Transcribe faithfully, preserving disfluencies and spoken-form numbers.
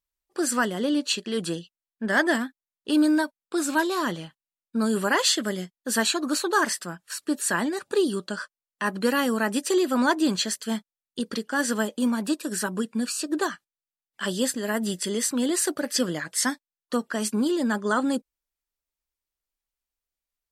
позволяли лечить людей. Да-да, именно позволяли, но и выращивали за счет государства в специальных приютах, отбирая у родителей во младенчестве и приказывая им о детях забыть навсегда. А если родители смели сопротивляться, то казнили на главной